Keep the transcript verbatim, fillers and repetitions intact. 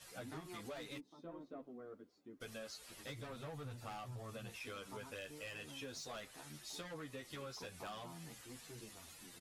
a goofy way. It's so self-aware of its stupidness. It goes over the top more than it should with it, and it's just like so ridiculous and dumb.